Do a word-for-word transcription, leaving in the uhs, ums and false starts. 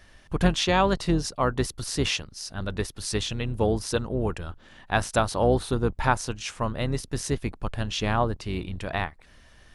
Potentialities are dispositions, and a disposition involves an order, as does also the passage from any specific potentiality into act.